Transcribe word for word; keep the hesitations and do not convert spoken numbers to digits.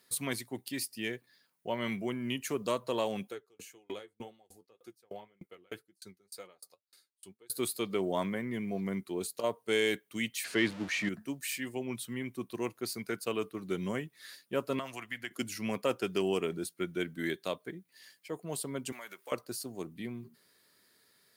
Să mai zic o chestie, oameni buni, niciodată la un Tackle Show live nu am avut atâția oameni pe live cât sunt în seara asta. Sunt peste o sută de oameni în momentul ăsta pe Twitch, Facebook și YouTube și vă mulțumim tuturor că sunteți alături de noi. Iată, n-am vorbit decât jumătate de oră despre derbiul etapei și acum o să mergem mai departe să vorbim